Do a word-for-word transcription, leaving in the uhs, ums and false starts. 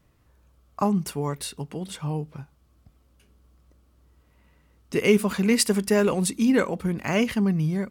antwoord op ons hopen. De evangelisten vertellen ons ieder op hun eigen manier